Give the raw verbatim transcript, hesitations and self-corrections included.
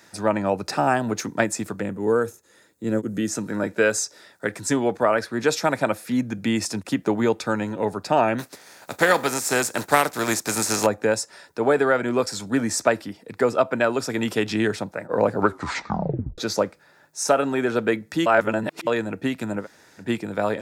It's running all the time, which we might see for Bamboo Earth, you know, would be something like this, right? Consumable products where you're just trying to kind of feed the beast and keep the wheel turning over time. Apparel businesses and product release businesses like this, the way the revenue looks is really spiky. It goes up and down. It looks like an E K G or something, or like a Richter scale. Just like suddenly there's a big peak, and then a peak, and then a peak in the valley.